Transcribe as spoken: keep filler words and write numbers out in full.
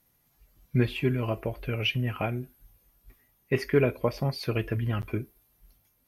Monsieur le rapporteur général, est-ce que la croissance se rétablit un peu?